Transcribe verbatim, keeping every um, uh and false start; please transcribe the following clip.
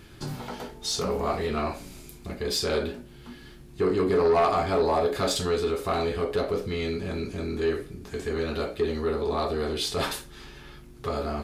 So, uh, you know, like I said, you'll, you'll get a lot. I've had a lot of customers that have finally hooked up with me, and, and, and they've, they've ended up getting rid of a lot of their other stuff. But, um,